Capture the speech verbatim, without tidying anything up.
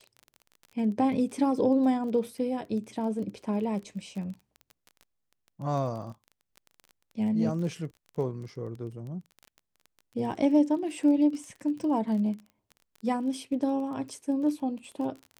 Yani ben itiraz olmayan dosyaya itirazın iptali açmışım. Aa, bir Yani yanlışlık olmuş orada o zaman. ya evet ama şöyle bir sıkıntı var hani yanlış bir dava açtığında sonuçta